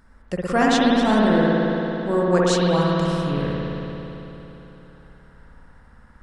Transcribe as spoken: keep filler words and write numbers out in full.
The crash and clatter were what she wanted to hear.